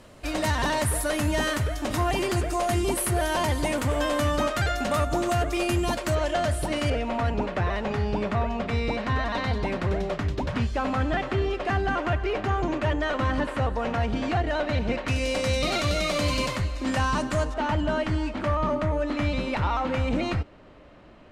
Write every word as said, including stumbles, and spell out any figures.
भइल कोई साल हो बबुआ बिना तोरो से मन बानी हम बेहाल हो टीका मन टीका लहटी कंगनवा सब नहीं रवे के लागो तालई को